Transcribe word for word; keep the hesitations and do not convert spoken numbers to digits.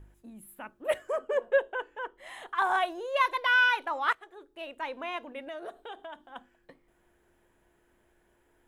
อีสัตว์เออเยี่ยก็ได้แต่ว่าคือเกรงใจแม่กูนิดนึง